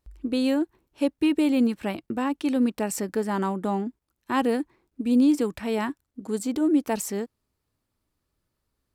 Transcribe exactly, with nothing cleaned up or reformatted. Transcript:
बेयो हेप्पी भेलिनिफ्राय बा किल'मिटारसो गोजानाव दं आरो बिनि जौथाइया गुजिद' मिटारसो।